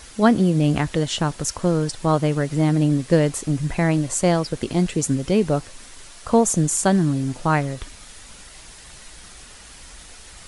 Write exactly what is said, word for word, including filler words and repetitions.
One evening after the shop was closed, while they were examining the goods and comparing the sales with the entries in the daybook, Coulson suddenly inquired,